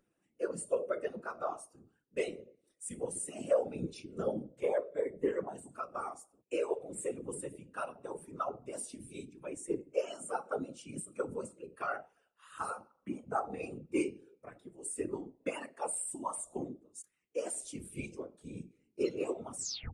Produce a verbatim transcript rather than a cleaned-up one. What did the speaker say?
Eu estou perdendo o cadastro. Bem, se você realmente não quer perder mais o cadastro, eu aconselho você ficar até o final deste vídeo. Vai ser exatamente isso que eu vou explicar rapidamente, para que você não perca suas contas. Este vídeo aqui, ele é uma